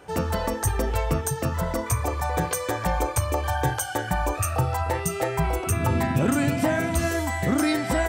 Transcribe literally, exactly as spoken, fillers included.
Rintangan, rintangan